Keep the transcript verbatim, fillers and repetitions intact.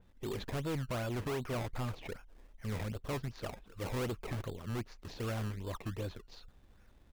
It was covered by a little dry pasture, and there had the pleasant sight of a herd of cattle amidst the surrounding rocky deserts.